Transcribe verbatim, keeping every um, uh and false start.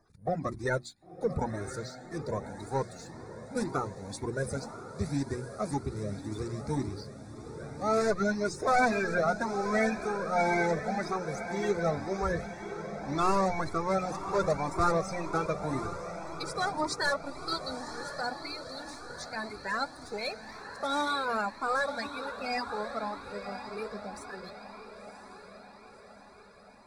bombardeados com promessas em troca de votos. No entanto, as promessas dividem as opiniões dos eleitores. Ah, as mensagens, até o momento, algumas são positivas, algumas não, mas também não se pode avançar assim tanta coisa. Estou a gostar porque todos os partidos, os candidatos, né, estão a falar daquilo que é bom para o desenvolvimento do orçamento.